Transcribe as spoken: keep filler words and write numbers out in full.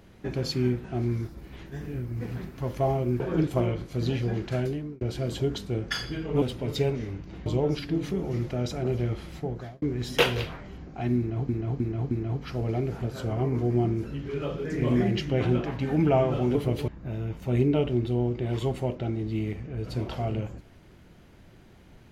dass sie am ähm, Verfahren Unfallversicherung teilnehmen. Das heißt höchste Patientenversorgungsstufe, und da ist eine der Vorgaben, ist äh, einen, einen Hubschrauberlandeplatz zu haben, wo man eben entsprechend die Umlagerung äh, verhindert und so der sofort dann in die äh, Zentrale